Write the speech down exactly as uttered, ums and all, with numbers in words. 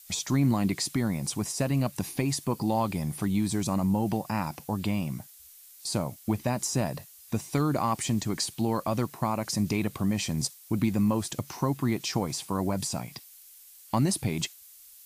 streamlined experience with setting up the Facebook login for users on a mobile app or game. So, with that said, the third option to explore other products and data permissions would be the most appropriate choice for a website. On this page,